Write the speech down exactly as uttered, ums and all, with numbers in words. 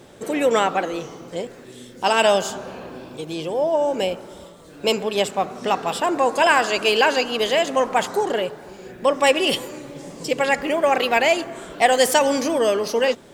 Collons a partir. Eh? Aleshores, i dius, oh, me, me'n podries pla passar un poc a l'ase, que l'ase aquí ves vol pas curre, vol pa ibrir. Si passa que no arribarei, ero de sa un giuro, lo sorell.